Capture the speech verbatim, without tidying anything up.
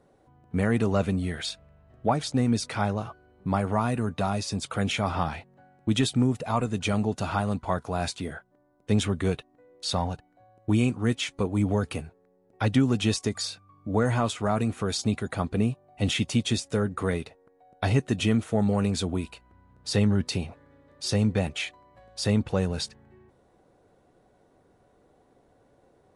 Married eleven years. Wife's name is Kyla, my ride or die since Crenshaw High. We just moved out of the jungle to Highland Park last year. Things were good. Solid. We ain't rich, but we workin'. I do logistics, warehouse routing for a sneaker company, and she teaches third grade. I hit the gym four mornings a week. Same routine. Same bench. Same playlist.